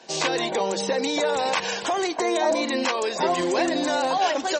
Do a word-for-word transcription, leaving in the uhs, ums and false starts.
Shawty gon' set me up. Only thing I need to know is if you wet enough.